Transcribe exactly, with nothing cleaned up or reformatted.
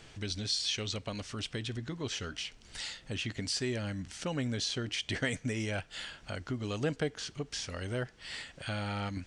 business shows up on the first page of a Google search. As you can see, I'm filming this search during the uh, uh, Google Olympics. Oops, sorry there. Um,